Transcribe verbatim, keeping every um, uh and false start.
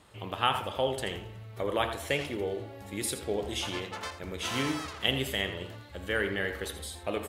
On behalf of the whole team, I would like to thank you all for your support this year and wish you and your family a very Merry Christmas. I look